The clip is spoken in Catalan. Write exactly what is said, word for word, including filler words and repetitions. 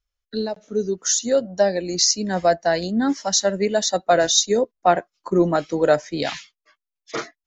La producció de glicina-betaïna fa servir la separació per cromatografia.